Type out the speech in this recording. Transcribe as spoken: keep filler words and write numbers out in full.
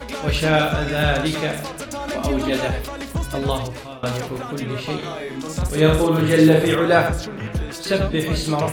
وشاء ذلك وأوجده. الله خالق كل شيء. ويقول جل في علاه: سبح اسم ربك